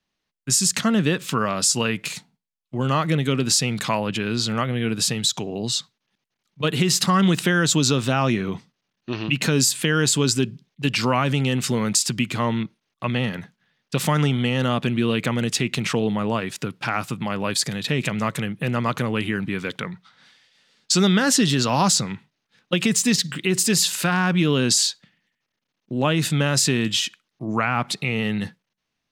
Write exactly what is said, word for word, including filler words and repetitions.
this is kind of it for us. Like, we're not going to go to the same colleges. We're not going to go to the same schools. But his time with Ferris was of value mm-hmm. because Ferris was the the driving influence to become a man, to finally man up and be like, I'm going to take control of my life. The path of my life's going to take. I'm not going to, and I'm not going to lay here and be a victim. So the message is awesome. Like, it's this, it's this fabulous life message wrapped in